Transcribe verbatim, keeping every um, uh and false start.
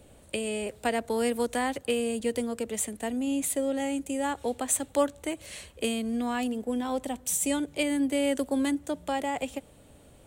Eh, para poder votar eh, yo tengo que presentar mi cédula de identidad o pasaporte. Eh, no hay ninguna otra opción eh, de documento para ejercer